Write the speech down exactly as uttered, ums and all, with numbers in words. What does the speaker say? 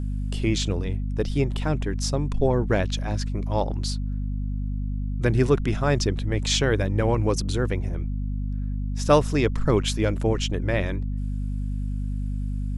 occasionally that he encountered some poor wretch asking alms. Then he looked behind him to make sure that no one was observing him, stealthily approached the unfortunate man,